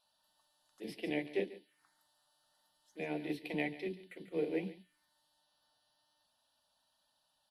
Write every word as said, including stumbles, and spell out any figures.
Disconnected. It's now disconnected completely.